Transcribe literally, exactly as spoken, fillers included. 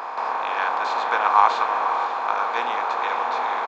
And this has been an awesome uh, venue to be able to